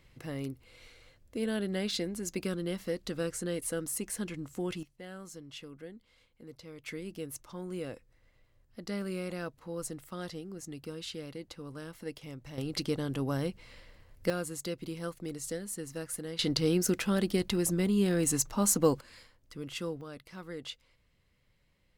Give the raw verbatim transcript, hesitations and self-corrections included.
pain. The United Nations has begun an effort to vaccinate some six hundred forty thousand children in the territory against polio. A daily eight-hour pause in fighting was negotiated to allow for the campaign to get underway. Gaza's Deputy Health Minister says vaccination teams will try to get to as many areas as possible to ensure wide coverage.